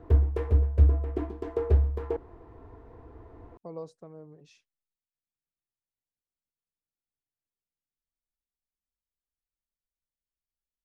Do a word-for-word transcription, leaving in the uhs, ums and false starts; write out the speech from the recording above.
خلاص تمام ماشي.